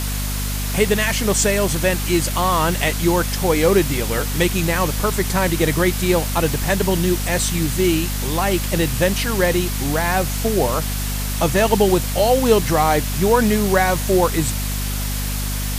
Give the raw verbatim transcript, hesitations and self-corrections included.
Hey, the national sales event is on at your Toyota dealer, making now the perfect time to get a great deal on a dependable new S U V like an adventure-ready RAV four. Available with all-wheel drive, your new RAV four is